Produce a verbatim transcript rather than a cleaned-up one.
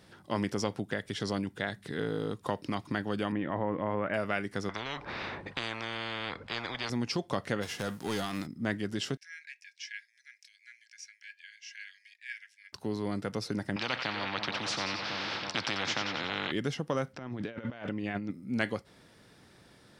amit az apukák és az anyukák kapnak meg, vagy ami, ahol, ahol elválik ez a dolog. Én, én úgy érzem, hogy sokkal kevesebb olyan megjegyzés, hogy egyet se, nem tudom, nem jut eszembe egy olyan se, ami erre vonatkozóan, tehát az, hogy nekem gyerekem van, vagy hogy huszonöt évesen édesapa lettem, hogy erre bármilyen negatív